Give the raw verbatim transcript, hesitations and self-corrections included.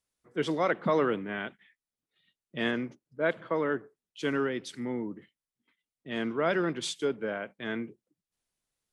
There's a lot of color in that, and that color generates mood. And Ryder understood that, and